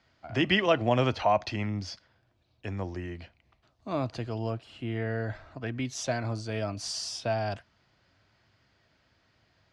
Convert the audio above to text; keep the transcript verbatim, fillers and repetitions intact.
They beat like one of the top teams in the league. I'll take a look here. They beat San Jose on Saturday.